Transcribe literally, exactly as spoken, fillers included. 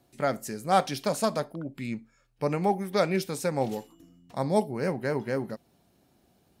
pravce. Znači šta sad da kupim? Pa ne mogu izgledati ništa sem ovog. A mogu, evo ga, evo ga, evo ga.